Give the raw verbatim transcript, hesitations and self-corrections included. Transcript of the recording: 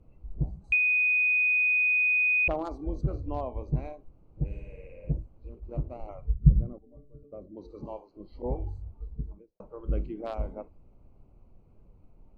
Então, as músicas novas, né? É, a gente já está fazendo alguma coisa das músicas novas no show. A turma daqui já, já